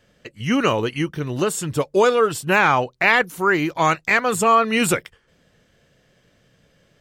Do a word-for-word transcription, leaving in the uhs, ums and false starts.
You know that you can listen to Oilers Now ad-free on Amazon Music.